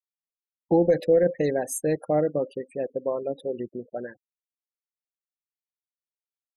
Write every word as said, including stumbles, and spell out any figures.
او به طور پیوسته کار با کیفیت بالا تولید می‌کند.